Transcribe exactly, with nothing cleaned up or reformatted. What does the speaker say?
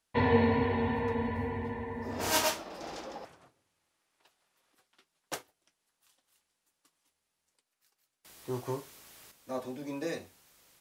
누구? 나 도둑인데